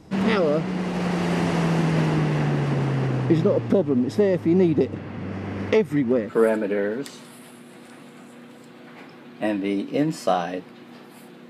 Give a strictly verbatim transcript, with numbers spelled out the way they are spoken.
Power is not a problem, it's there if you need it, everywhere. Parameters and the inside